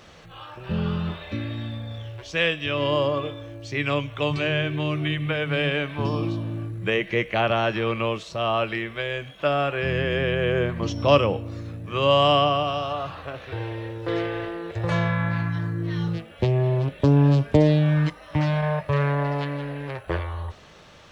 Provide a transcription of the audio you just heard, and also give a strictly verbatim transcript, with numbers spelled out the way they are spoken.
Señor, si non comemos ni bebemos, de que carallo nos alimentaremos? Coro. Da.